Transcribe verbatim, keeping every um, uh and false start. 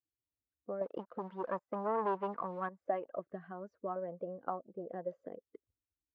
Or it could be a single living on one side of the house while renting out the other side.